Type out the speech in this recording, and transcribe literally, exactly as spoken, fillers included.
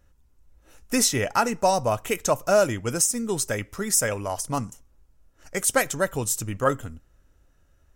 This year, Alibaba kicked off early with a Singles Day pre-sale last month. Expect records to be broken.